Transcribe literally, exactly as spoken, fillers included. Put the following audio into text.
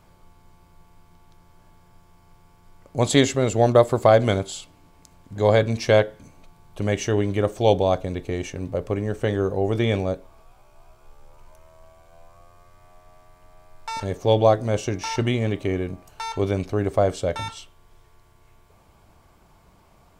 Once the instrument is warmed up for five minutes, go ahead and check to make sure we can get a flow block indication by putting your finger over the inlet. And a flow block message should be indicated within three to five seconds.